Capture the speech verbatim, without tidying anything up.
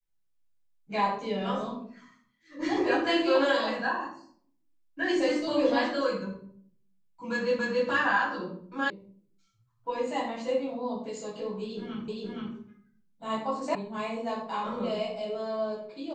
Nossa, Gateando. já Muito pensou, não, é engraçado. verdade? Não, e se Você esse povo subiu, já é mas. doido, com o bebê, bebê parado, mas... Pois é, mas teve uma pessoa que eu vi. Hum, hum, Ai, posso ser, mas a, a aham, mulher, ela criou